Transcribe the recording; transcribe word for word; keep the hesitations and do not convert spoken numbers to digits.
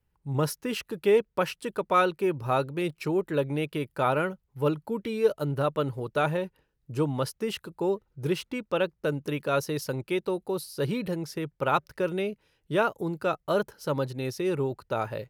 मस्तिष्क के पश्चकपाल के भाग में चोट लगने के कारण वल्कुटीय अंधापन होता है, जो मस्तिष्क को दृष्टिपरक तंत्रिका से संकेतों को सही ढंग से प्राप्त करने या उनका अर्थ समझने से रोकता है।